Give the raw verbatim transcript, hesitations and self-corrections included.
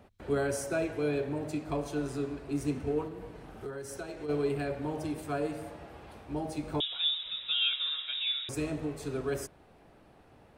We're a state where multiculturalism is important. We're a state where we have multi-faith, multicultural example to the rest.